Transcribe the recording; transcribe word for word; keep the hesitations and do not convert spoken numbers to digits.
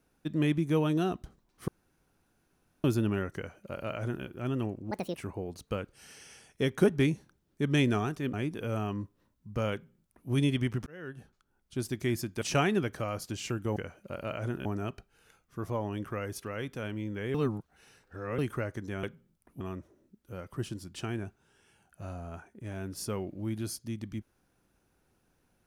it may be going up for those in America. I, I don't I don't know what the future holds, but it could be. It may not. It might. Um, but we need to be prepared just in case it does. China, the cost is sure going. I, I don't know going up for following Christ, right? I mean, they are really cracking down on uh, Christians in China, uh, and so we just need to be